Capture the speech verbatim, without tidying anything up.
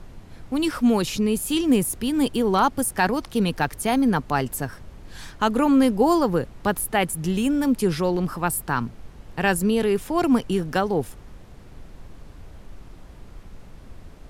У них мощные, сильные спины и лапы с короткими когтями на пальцах. Огромные головы под стать длинным тяжелым хвостам. Размеры и формы их голов